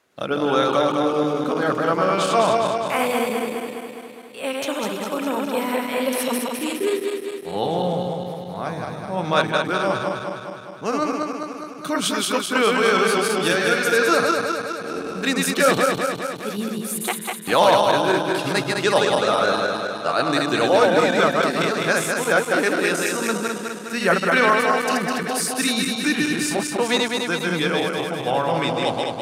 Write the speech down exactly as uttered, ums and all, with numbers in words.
Er det noe jeg kan, kan hjelpe deg med, så? Jeg klarer ikke å lage elefantlyden. Åh, nei, hva merker det da? Men, men, kanskje du skal prøve å gjøre sånn som jeg gjør i stedet? Brinske? Brinske? Ja, eller knekke da. Det er, det er en litt rar lyd. Det er ikke helt hest, og det er ikke helt hest, men det hjelper i hvert fall å tenke på striper. Svart og vitt, det fungerer også for barn og middag.